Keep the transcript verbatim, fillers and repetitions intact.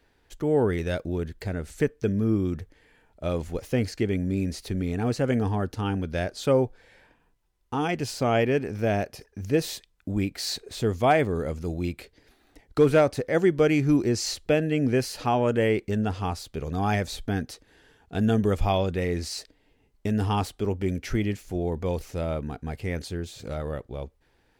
story that would kind of fit the mood of what Thanksgiving means to me. And I was having a hard time with that. So I decided that this week's Survivor of the Week goes out to everybody who is spending this holiday in the hospital. Now, I have spent a number of holidays in the hospital being treated for both uh, my, my cancers, uh, well,